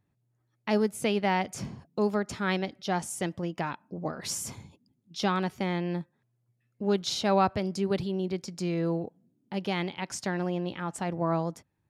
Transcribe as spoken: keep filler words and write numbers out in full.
I would say that over time, it just simply got worse. Jonathan would show up and do what he needed to do, again, externally in the outside world,